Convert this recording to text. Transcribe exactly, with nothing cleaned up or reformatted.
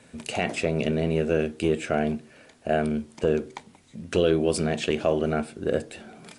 catching in any of the gear train. Um, the glue wasn't actually hold enough, it